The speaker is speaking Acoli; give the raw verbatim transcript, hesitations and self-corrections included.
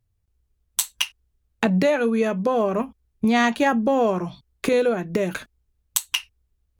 Adek i wi aboro nya ki aboro kelo adek.